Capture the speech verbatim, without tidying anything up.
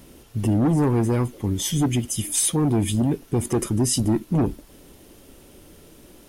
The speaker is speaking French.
Des mises en réserve pour le sous-objectif soins de ville peuvent être décidées ou non.